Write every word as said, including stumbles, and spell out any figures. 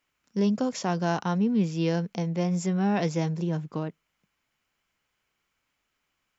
Lengkok Saga Army Museum and Bethesda Assembly of God